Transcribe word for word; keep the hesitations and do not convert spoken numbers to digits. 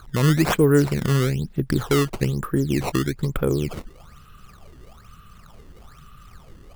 Many disorders in England it behoved him previously to compose.